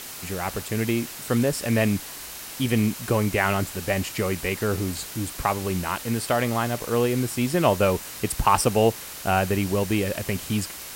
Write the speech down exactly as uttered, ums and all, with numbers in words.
your opportunity from this. And then even going down onto the bench, Joey Baker, who's who's probably not in the starting lineup early in the season, although it's possible uh, that he will be. I think he's